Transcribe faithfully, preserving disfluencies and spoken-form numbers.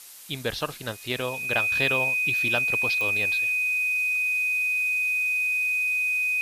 inversor financiero, granjero y filántropo estadounidense.